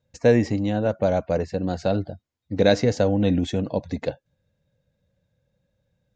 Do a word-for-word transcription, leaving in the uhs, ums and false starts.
está diseñada para parecer más alta, gracias a una ilusión óptica.